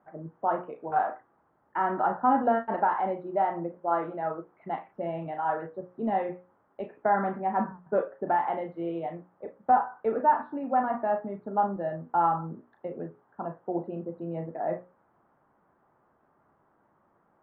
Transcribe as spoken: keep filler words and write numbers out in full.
and psychic work. And I kind of learned about energy then because I, you know, was connecting and I was just, you know, experimenting. I had books about energy, and it, but it was actually when I first moved to London, um, it was kind of fourteen, fifteen years ago.